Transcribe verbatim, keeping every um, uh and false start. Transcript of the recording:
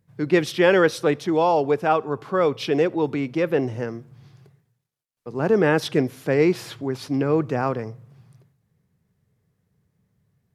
who gives generously to all without reproach, and it will be given him. But let him ask in faith with no doubting.